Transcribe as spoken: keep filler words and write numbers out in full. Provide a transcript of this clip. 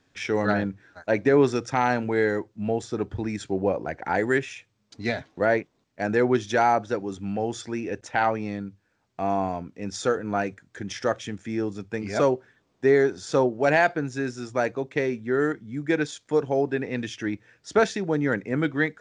Shoreman. Right. Like there was a time where most of the police were what, like Irish? Yeah. Right. And there was jobs that was mostly Italian, um, in certain like construction fields and things. Yep. So there's so what happens is is like, okay, you're you get a foothold in the industry, especially when you're an immigrant